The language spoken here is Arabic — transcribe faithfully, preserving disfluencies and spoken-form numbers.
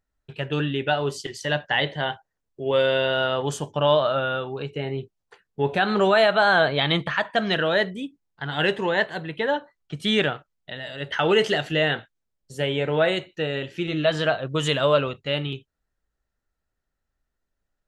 كادولي بقى والسلسلة بتاعتها و... وسقراء، آه، وايه تاني، وكم رواية بقى. يعني انت حتى من الروايات دي انا قريت روايات قبل كده كتيرة آه، اتحولت لافلام، زي رواية آه، الفيل الازرق الجزء الاول والتاني.